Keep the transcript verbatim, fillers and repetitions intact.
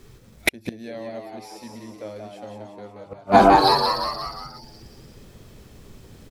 che ti dia una flessibilità, diciamo, per